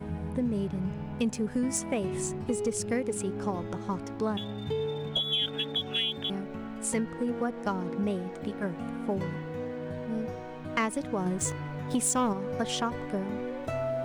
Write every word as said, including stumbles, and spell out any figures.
The maiden, into whose face his discourtesy called the hot blood. Simply what God made the earth for. As it was, he saw a shop girl